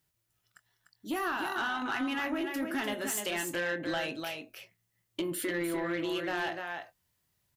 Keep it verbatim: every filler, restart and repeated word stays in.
Yeah, um, I mean, I went through kind of the standard, like, like inferiority that